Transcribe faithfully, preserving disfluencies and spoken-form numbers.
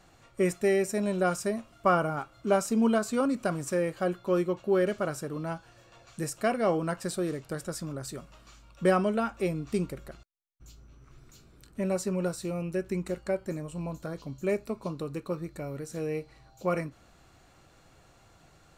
Este es el enlace para la simulación y también se deja el código cu erre para hacer una descarga o un acceso directo a esta simulación. Veámosla en Tinkercad. En la simulación de Tinkercad tenemos un montaje completo con dos decodificadores C D cuarenta.